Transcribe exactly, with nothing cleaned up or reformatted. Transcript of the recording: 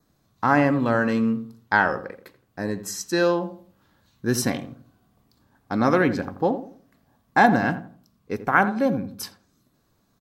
I am learning Arabic, and it's still the same. Another example, أنا اتعلمت.